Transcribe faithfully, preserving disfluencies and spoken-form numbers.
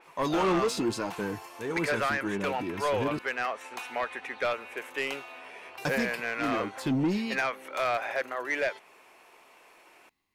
Our loyal um, listeners out there, they always have some great ideas. Because I am still on parole. I've been out since March of two thousand fifteen. I think, and, and, you um, know, to me... And I've uh, had my relapse